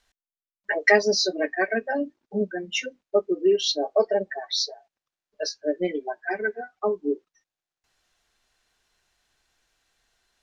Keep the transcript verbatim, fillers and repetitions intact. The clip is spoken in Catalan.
En cas de sobrecàrrega, un ganxo pot obrir-se o trencar-se, desprenent la càrrega al buit.